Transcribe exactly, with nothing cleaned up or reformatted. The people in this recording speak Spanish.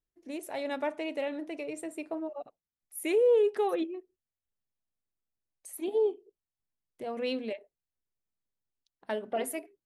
Please, hay una parte literalmente que dice así como, sí, como, y- sí, de horrible. Algo parece.